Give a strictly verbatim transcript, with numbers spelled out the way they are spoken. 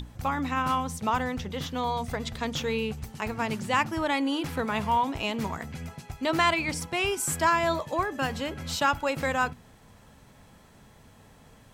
Farmhouse, modern, traditional, French country. I can find exactly what I need for my home and more. No matter your space, style, or budget, shop Wayfair dot com.